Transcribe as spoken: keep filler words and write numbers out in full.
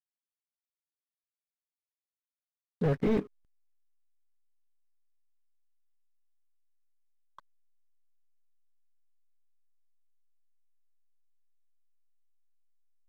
Berarti